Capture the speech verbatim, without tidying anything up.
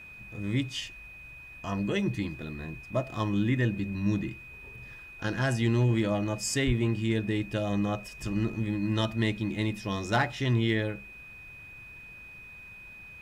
which I'm going to implement, but I'm a little bit moody. And as you know, we are not saving here data, not not making any transaction here.